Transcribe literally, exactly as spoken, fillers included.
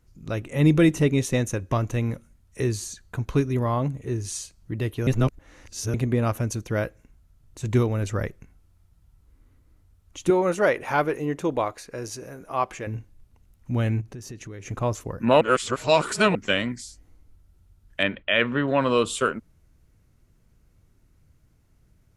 like anybody taking a stance that bunting is completely wrong is ridiculous. No, so it can be an offensive threat. So do it when it's right. Just do it when it's right. Have it in your toolbox as an option when the situation calls for it. There's flocks them things, and every one of those certain